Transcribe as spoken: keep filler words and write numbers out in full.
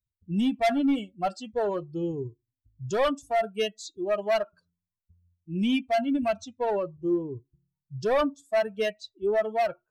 నీ పనిని మర్చిపోవద్దు. Don't forget your work. నీ పనిని మర్చిపోవద్దు. Don't forget your work.